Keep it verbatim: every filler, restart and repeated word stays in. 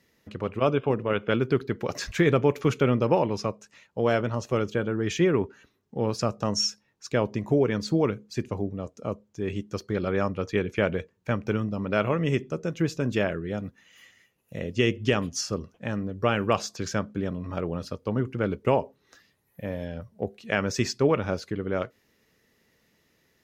På att Rutherford varit väldigt duktig på att trada bort första runda val och, satt, och även hans företrädare Ray Shero och satt hans scouting-kår i en svår situation att, att hitta spelare i andra, tredje, fjärde, femte rundan. Men där har de ju hittat en Tristan Jarry, en eh, Jake Gensel, en Brian Rust till exempel genom de här åren, så att de har gjort det väldigt bra. Eh, och även sista året här skulle jag vilja